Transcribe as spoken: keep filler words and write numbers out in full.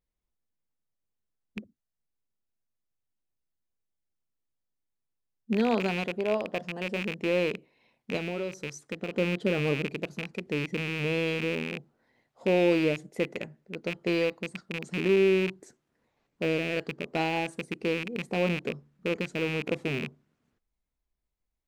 No, o sea, me refiero a personales en el sentido de, de amorosos, que parte mucho del amor, porque hay personas que te dicen dinero, joyas, etcétera. Pero tú has pedido cosas como salud, poder ver a tus papás, así que está bonito. Creo que es algo muy profundo.